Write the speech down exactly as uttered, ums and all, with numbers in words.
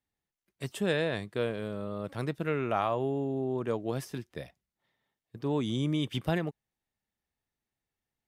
애초에 그러니까 어 당대표를 나오려고 했을 때도 이미 비판의 목